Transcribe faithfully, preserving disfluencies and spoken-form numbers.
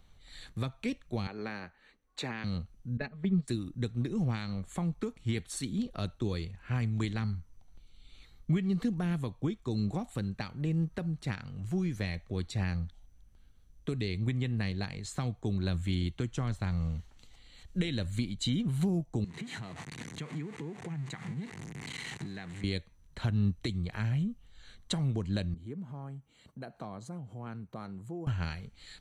Và kết quả là chàng đã vinh dự được nữ hoàng phong tước hiệp sĩ ở tuổi hai mươi lăm. Nguyên nhân thứ ba và cuối cùng góp phần tạo nên tâm trạng vui vẻ của chàng. Tôi để nguyên nhân này lại sau cùng là vì tôi cho rằng đây là vị trí vô cùng thích hợp cho yếu tố quan trọng nhất là việc thần tình ái trong một lần hiếm hoi đã tỏ ra hoàn toàn vô hại